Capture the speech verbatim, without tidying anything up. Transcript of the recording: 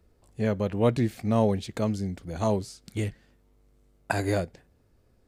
Yeah, but what if now when she comes into the house, yeah, I got